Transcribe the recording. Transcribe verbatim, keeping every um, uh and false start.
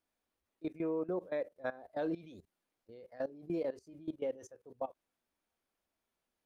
if you look at uh, L E D, okay, L E D, L C D dia ada satu bulb.